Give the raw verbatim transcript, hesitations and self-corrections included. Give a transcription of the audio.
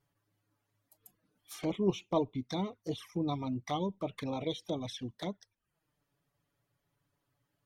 Fer-los palpitar és fonamental perquè la resta de la ciutat